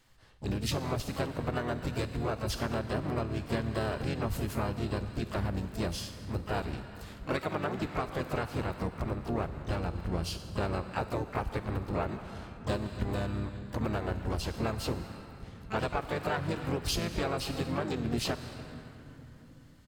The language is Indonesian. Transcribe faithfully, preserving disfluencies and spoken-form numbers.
Indonesia memastikan kemenangan tiga dua atas Kanada melalui ganda Rinov Rivaldi dan Pita Haningtyas Mentari. Mereka menang di partai terakhir atau penentuan dalam dua dalam atau partai penentuan dan dengan kemenangan dua set langsung. Pada partai terakhir grup C Piala Sudirman, Indonesia